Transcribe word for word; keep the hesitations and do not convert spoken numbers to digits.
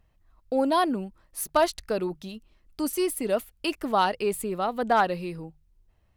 ਉਨ੍ਹਾਂ ਨੂੰ ਸਪਸ਼ਟ ਕਰੋ ਕਿ ਤੁਸੀਂ ਸਿਰਫ਼ ਇੱਕ ਵਾਰ ਇਹ ਸੇਵਾ ਵਧਾ ਰਹੇ ਹੋ।